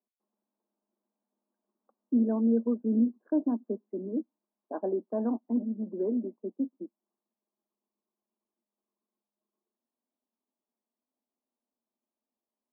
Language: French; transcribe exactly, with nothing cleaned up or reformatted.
Il en est revenu très impressionné par les talents individuels de cette équipe.